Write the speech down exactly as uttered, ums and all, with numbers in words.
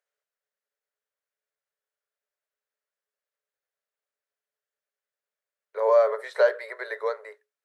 اللي هو مفيش لعيب بيجيب الاجوان دي.